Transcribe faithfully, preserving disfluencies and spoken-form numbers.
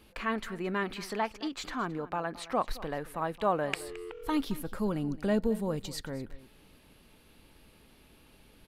Count with the amount you select each time your balance drops below five dollars. Thank you for calling Global Voyages Group.